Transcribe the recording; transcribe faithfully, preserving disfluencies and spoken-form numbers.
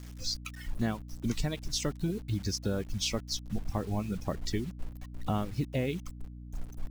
Now, the mechanic constructor, he just uh, constructs part one, then part two. Um, hit A,